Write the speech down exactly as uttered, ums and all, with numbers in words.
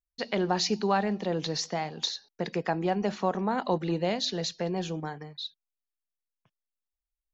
el va situar entre els estels, perquè canviant de forma oblidés les penes humanes.